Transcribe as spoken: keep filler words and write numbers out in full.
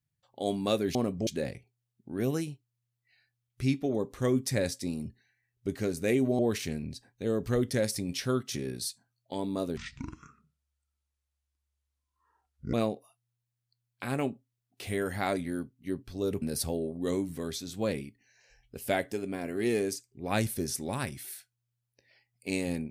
on Mother's on Abortion Day. Really? People were protesting because they want abortions. They were protesting churches on Mother's Day. Well, I don't care how you're, you're political in this whole Roe versus Wade. The fact of the matter is, life is life. And